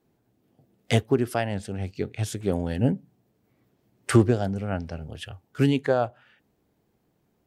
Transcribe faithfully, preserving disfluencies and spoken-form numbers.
에퀴티 파이낸싱을 했을 경우에는 두 배가 늘어난다는 거죠. 그러니까